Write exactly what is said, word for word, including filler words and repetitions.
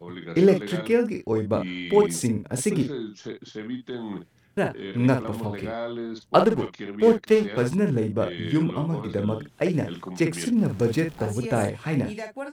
Electricalꯒꯤ ꯑꯣꯏꯕ ꯄꯣꯠꯁꯤꯡ ꯑꯁꯤꯒꯤ ꯈꯔ ꯉꯛꯄ ꯐꯥꯎꯈꯤ꯫ ꯑꯗꯨꯕꯨ ꯄꯣꯠ-ꯆꯩ ꯐꯖꯅ ꯂꯩꯕ ꯌꯨꯝ ꯑꯃꯒꯤꯗꯃꯛ ꯑꯩꯅ ꯆꯦꯛꯁꯤꯟꯅ ꯕꯖꯦꯠ ꯇꯧꯕ ꯇꯥꯏ ꯍꯥꯏꯅ